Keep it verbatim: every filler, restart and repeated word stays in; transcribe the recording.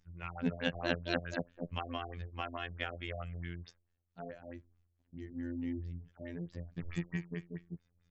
Nah, my mind, my mind gotta be on news. I, I, you're, you're newsy. I understand.